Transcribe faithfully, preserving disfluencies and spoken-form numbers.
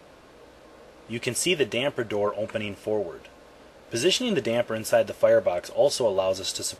You can see the damper door opening forward. Positioning the damper inside the firebox also allows us to